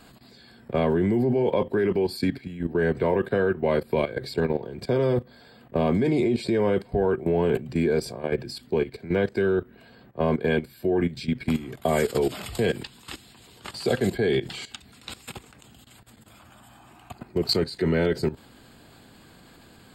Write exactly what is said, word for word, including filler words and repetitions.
Uh, removable, upgradable C P U, RAM, daughter card, Wi-Fi, external antenna, uh, mini H D M I port, one D S I display connector, um, and forty G P I O pin. Second page. Looks like schematics and